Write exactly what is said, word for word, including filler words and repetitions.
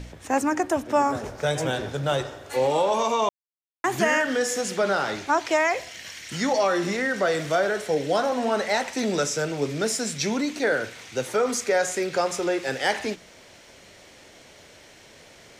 אז מה כתוב פה? Thanks, man. Good night. Oh! Dear Missus Banai. Okay. You are hereby invited for one-on-one acting lesson with Missus Judy Kerr, the film's casting consulate and acting...